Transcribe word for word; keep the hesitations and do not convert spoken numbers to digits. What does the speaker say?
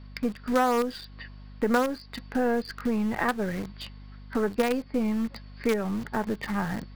It grossed the most per-screen average for a gay-themed film at the time.